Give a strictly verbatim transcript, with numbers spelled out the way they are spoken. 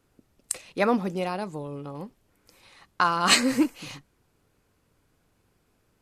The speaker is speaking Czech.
Já mám hodně ráda volno a